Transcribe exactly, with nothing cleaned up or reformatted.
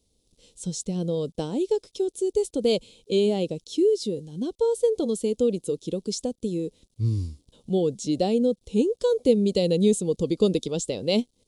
そしてあの大学共通テストで エーアイ が きゅうじゅうななパーセント の正答率を記録したっていう、うん、もう時代の転換点みたいなニュースも飛び込んできましたよね。